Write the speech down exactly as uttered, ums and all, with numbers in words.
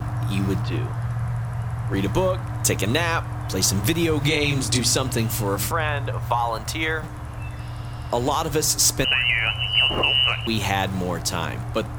you would do. Read a book, take a nap, play some video games, do something for a friend, volunteer. A lot of us spent... We had more time, but